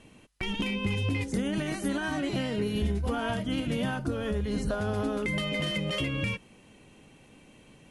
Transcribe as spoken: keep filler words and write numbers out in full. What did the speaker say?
Sili silali Eli kwa ajili yako Elisa.